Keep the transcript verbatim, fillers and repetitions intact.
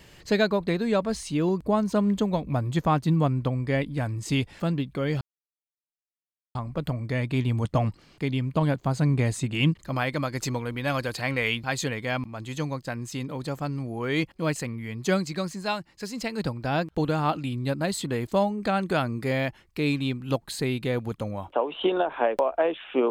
世界各地都有不少關心中國民主發展運動嘅人士，分別舉行不同嘅紀念活動，紀念當日發生嘅事件。咁喺今日嘅節目裏面呢，我就請嚟派雪梨嘅民主中國陣線澳洲分會一位成員張志剛先生，首先請佢同大家報道一下連日喺雪梨坊間舉行嘅紀念六四嘅活動。首先呢係個 Ashfield